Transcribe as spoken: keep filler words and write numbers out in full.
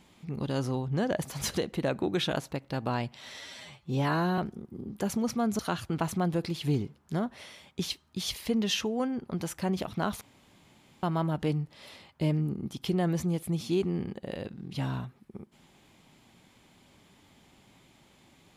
oder so, ne? Da ist dann so der pädagogische Aspekt dabei. Ja, das muss man so betrachten, was man wirklich will, ne? Ich, ich finde schon, und das kann ich auch nachvollziehen, wenn ich Mama bin, ähm, die Kinder müssen jetzt nicht jeden, äh, ja,